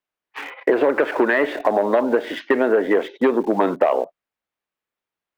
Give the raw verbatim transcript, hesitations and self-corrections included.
És el que es coneix amb el nom de sistema de gestió documental.